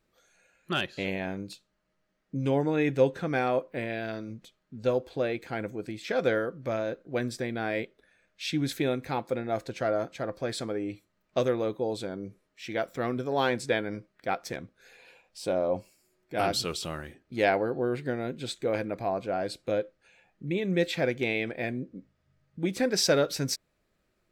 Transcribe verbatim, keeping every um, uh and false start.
Nice. And normally they'll come out and they'll play kind of with each other, but Wednesday night she was feeling confident enough to try to try to play some of the other locals, and she got thrown to the lion's den and got Tim. So, God, I'm so sorry. Yeah, we're we're gonna just go ahead and apologize. But me and Mitch had a game, and we tend to set up, since